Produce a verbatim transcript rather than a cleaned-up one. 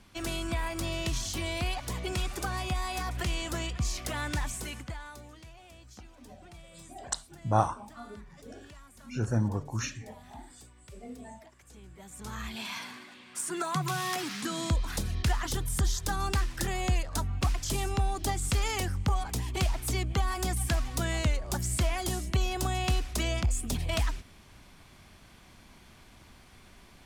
Меня не ищи, не твоя я привычка, навсегда улечу. Bah, je vais me recoucher. Снова иду, кажется, что накрыло. Почему до сих пор я тебя не забыла? Все любимые песни я